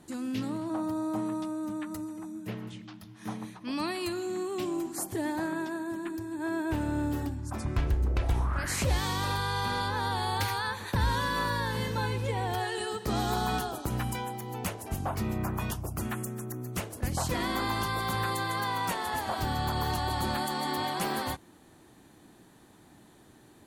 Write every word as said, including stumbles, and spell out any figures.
ночь, мою страсть. Прощай, моя любовь, прощай.